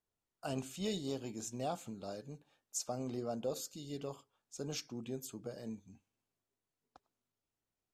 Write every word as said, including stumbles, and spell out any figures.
Ein vierjähriges Nervenleiden zwang Lewandowski jedoch, seine Studien zu beenden.